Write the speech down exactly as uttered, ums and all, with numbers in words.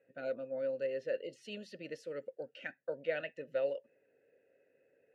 about Memorial Day is that it seems to be this sort of orca- organic development